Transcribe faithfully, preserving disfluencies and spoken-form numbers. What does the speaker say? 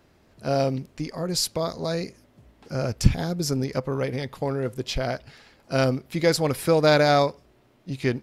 Um, the artist spotlight uh, tab is in the upper right hand corner of the chat. Um, if you guys want to fill that out, you could